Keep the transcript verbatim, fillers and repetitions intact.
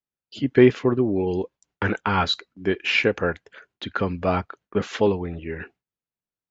He paid for the wool and asked the shepherd to come back the following year.